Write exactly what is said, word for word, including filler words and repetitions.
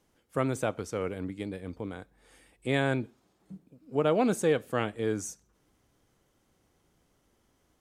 from this episode and begin to implement. And what I want to say up front is